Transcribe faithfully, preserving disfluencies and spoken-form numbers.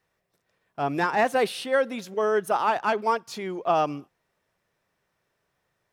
Um, now, as I share these words, I, I want to um,